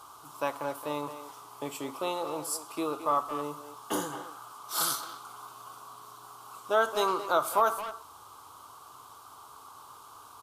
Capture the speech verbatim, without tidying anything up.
that kind of thing. Make sure you clean it and peel it properly. Third thing, uh, fourth